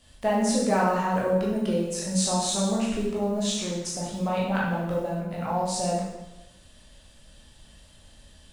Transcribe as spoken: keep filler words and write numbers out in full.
Then Sir Galahad opened the gates and saw so much people in the streets that he might not number them, and all said,